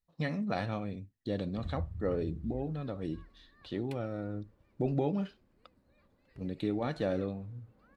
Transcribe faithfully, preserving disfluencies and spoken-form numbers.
ngắn lại thôi, gia đình nó khóc rồi bố nó đòi kiểu uh, bốn bốn á, rồi này kia quá trời luôn.